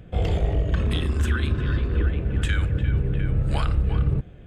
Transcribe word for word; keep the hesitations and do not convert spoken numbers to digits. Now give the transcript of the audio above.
In three, two, one.